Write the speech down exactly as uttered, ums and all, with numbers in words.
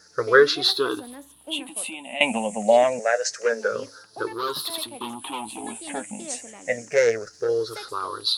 From where she stood, she could see an angle of a long latticed window that was to be cozy with curtains and gay with bowls of flowers.